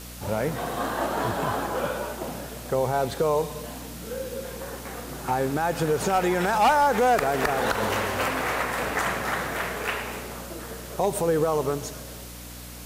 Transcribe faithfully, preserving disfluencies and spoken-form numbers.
Right? Go, Habs, go. I imagine it's not a unanimous. Ah, good. I got it. Hopefully relevant.